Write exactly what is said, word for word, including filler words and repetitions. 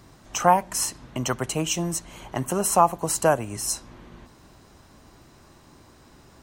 tracts, interpretations, and philosophical studies.